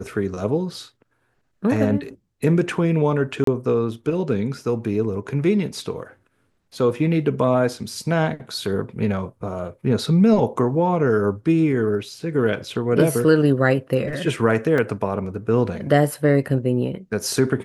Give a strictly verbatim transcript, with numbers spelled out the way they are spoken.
three levels. Okay. And in between one or two of those buildings, there'll be a little convenience store. So if you need to buy some snacks or, you know, uh, you know, some milk or water or beer or cigarettes or It's whatever, literally right it's there. just right there at the bottom of the building. That's very convenient. That's super